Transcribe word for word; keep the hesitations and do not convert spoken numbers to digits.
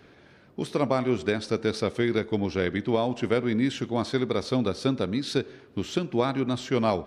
Os trabalhos desta terça-feira, como já é habitual, tiveram início com a celebração da Santa Missa no Santuário Nacional,